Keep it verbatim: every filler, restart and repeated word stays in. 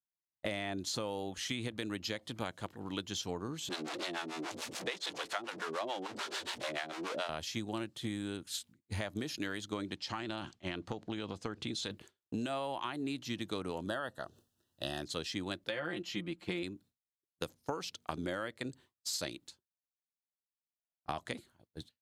And so she had been rejected by a couple of religious orders and, and basically founded her own. And uh, she wanted to have missionaries going to China. And Pope Leo the thirteenth said, no, I need you to go to America. And so she went there and she became the first American saint. Okay.